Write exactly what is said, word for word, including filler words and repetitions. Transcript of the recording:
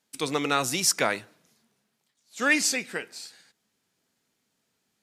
To znamená získaj. Three secrets.